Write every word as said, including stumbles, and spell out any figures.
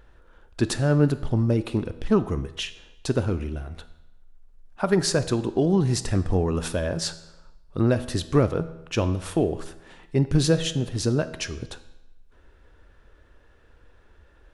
determined upon making a pilgrimage to the Holy Land. Having settled all his temporal affairs, and left his brother, John the Fourth, in possession of his electorate,